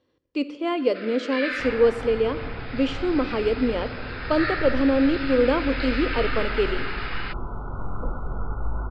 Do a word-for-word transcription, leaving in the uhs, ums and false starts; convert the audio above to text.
तिथल्या यज्ञशाळेत सुरू असलेल्या विष्णू महायज्ञात पंतप्रधानांनी पूर्णाहुतीही अर्पण केली.